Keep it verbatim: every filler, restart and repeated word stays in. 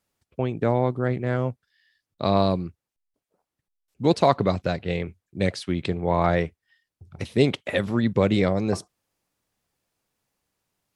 point dog right now. Um, we'll talk about that game next week and why I think everybody on this